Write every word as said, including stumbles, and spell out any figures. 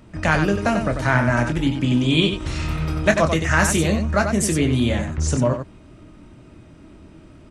การเลือกตั้งประธานาธิบดีปีนี้และก่อติดหาเสียงรัฐเพนซิลเวเนียสมร